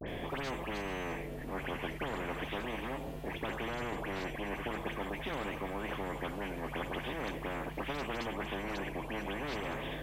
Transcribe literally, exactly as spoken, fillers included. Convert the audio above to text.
Creo que nuestro sector, el oficialismo, está claro que tiene fuertes convicciones, como dijo también nuestra presidenta. Nosotros tenemos que seguir discutiendo ideas.